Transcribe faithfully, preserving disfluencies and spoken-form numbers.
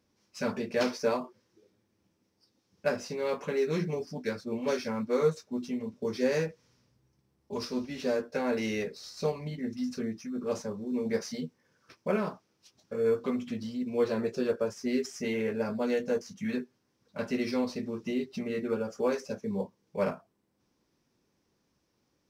C'est impeccable ça. Ah, sinon après les autres, je m'en fous perso. Moi j'ai un boss, continue mon projet. Aujourd'hui j'ai atteint les cent mille vues sur YouTube grâce à vous, donc merci. Voilà. Euh, comme je te dis, moi j'ai un message à passer, c'est la Margarita attitude. Intelligence et beauté, tu mets les deux à la fois et ça fait moi. Voilà.